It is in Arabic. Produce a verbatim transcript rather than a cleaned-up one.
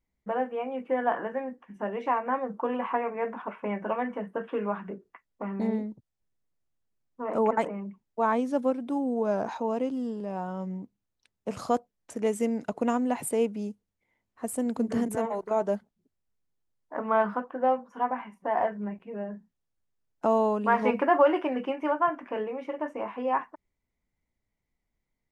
بلد يعني وكده، لا لازم تسرشي عنها من كل حاجة بجد حرفيا طالما انت هتسافري لوحدك، فاهماني؟ امم. وهكذا وعاي... يعني. وعايزة برضو حوار ال... آم، الخط، لازم اكون عاملة حسابي. حاسة ان كنت هنسى بالظبط. الموضوع ده. اما الخط ده بصراحة بحسها أزمة كده. اه، ما اللي هو. عشان كده بقولك انك انت مثلا تكلمي شركة سياحية احسن.